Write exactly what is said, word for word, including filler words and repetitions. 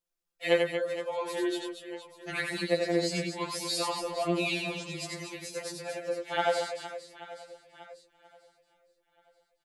And every Moses, and I think that I see once the song of one game, which is the past.